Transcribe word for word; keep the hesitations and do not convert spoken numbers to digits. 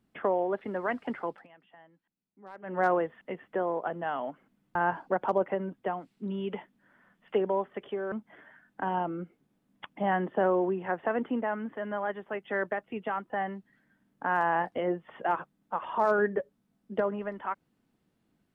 control, lifting the rent control preemption, Rod Monroe is, is still a no. Uh, Republicans don't need stable, secure. Um, and so we have seventeen Dems in the legislature. Betsy Johnson uh, is a, a hard, don't even talk